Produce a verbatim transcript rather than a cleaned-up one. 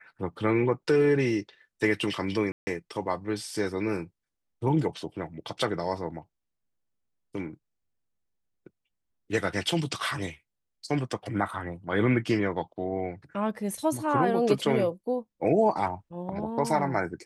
그래서 그런 것들이 되게 좀 감동인데 더 마블스에서는 그런 게 없어. 그냥 뭐 갑자기 나와서 막 좀 얘가 그냥 처음부터 강해. 처음부터 겁나 강해. 막 이런 느낌이어갖고 아, 그 뭐 서사 그런 이런 게 것도 전혀 좀 없고? 어, 아, 아, 뭐, 또 사람 어. 말이